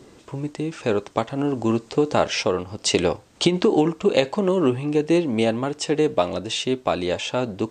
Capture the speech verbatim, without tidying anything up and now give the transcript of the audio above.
ভূমিতে ফেরত পাঠানোর গুরুত্ব তার স্মরণ হচ্ছিল। কিন্তু উল্টো এখনও রোহিঙ্গাদের মিয়ানমার ছেড়ে বাংলাদেশে পালিয়ে আসা